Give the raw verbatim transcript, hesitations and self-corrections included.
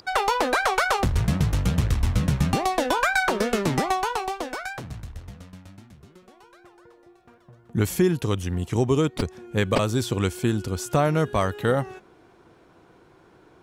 Le filtre du micro brut est basé sur le filtre Steiner-Parker